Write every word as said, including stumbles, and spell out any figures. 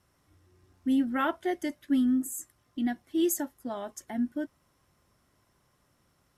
We wrapped the twigs in a piece of cloth and put